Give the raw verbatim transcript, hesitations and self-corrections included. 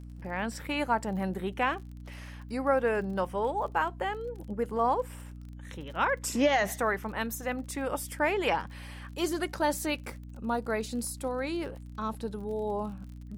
parents Gerard en Hendrika. You wrote a novel about them with love. Gerard. Yes. A story from Amsterdam to Australia. Is it a classic migration story after the war?